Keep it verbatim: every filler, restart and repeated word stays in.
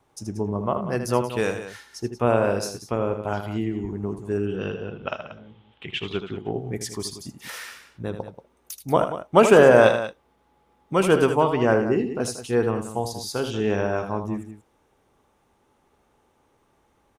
c'est des beaux moments, mais disons que c'est pas, c'est pas Paris ou une autre ville, euh, ben, quelque chose de plus gros, Mexico City. Mais bon, moi, moi je vais, moi je vais devoir y aller parce que dans le fond, c'est ça, j'ai euh, rendez-vous